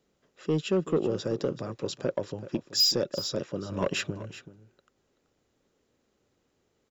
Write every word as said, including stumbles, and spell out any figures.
Facial growth was cited by the prospect of a week set aside for the launchment.